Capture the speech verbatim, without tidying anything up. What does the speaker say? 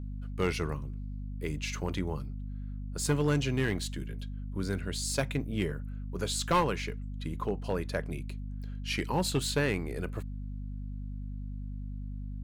Bergeron, age twenty-one, a civil engineering student who was in her second year with a scholarship to École Polytechnique. She also sang in a